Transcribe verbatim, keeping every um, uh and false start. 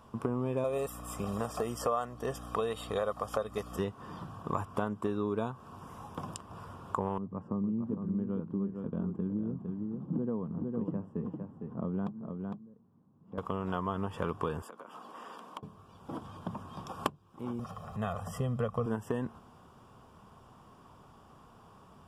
Primera vez, si no se hizo antes, puede llegar a pasar que esté bastante dura, como me pasó a mí, que primero la tuve que sacar ante el video, pero bueno, pero ya sé, ya sé, hablando, hablando, ya con una mano ya lo pueden sacar. Y nada, siempre acuérdense